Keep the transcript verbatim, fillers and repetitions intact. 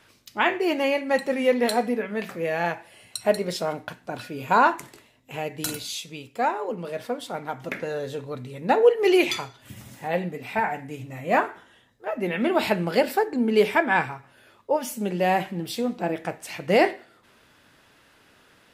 عندي هنايا الماتريال اللي غادي نعمل فيها. هذه باش غنقطر فيها، هذه الشبيكه والمغرفه باش غنهبط الجزر ديالنا، والمليحه. ها الملحه عندي هنايا، غادي نعمل واحد المغرفه د المليحه معاها. وبسم الله نمشيو لطريقه التحضير.